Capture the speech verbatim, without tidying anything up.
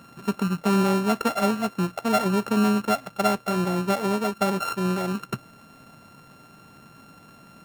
akadutangaza ko ari hafi gukora ubukwe nubwo ataratangaza uwo bazarusengana.